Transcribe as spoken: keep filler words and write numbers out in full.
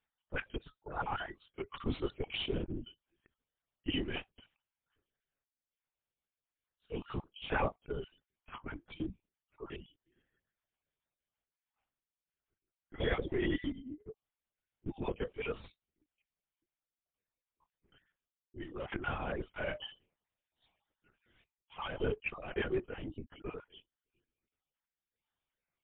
that describes the crucifixion event. So Luke chapter twenty-three. As we look at this, we recognize that Pilate tried everything he could